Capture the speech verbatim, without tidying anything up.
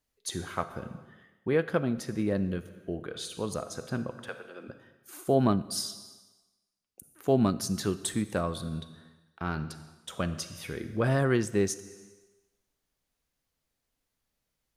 to happen. We are coming to the end of August. What is that? September, October, November. Four months. Four months until two thousand twenty-three. Where is this